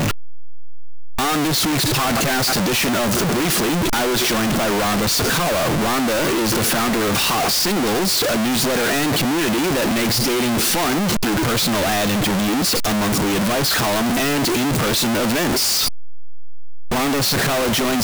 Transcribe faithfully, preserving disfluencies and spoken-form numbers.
On this week's podcast edition of The Briefly, I was joined by Rhonda Sakala. Rhonda is the founder of Hot Singles, a newsletter and community that makes dating fun through personal ad interviews, a monthly advice column, and in-person events. Rhonda Sakala joins